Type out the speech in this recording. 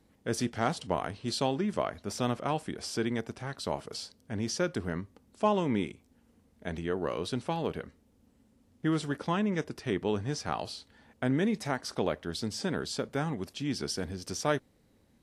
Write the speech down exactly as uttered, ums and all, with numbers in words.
As he passed by, he saw Levi, the son of Alphaeus, sitting at the tax office, and he said to him, "Follow me." And he arose and followed him. He was reclining at the table in his house, and many tax collectors and sinners sat down with Jesus and his disciples.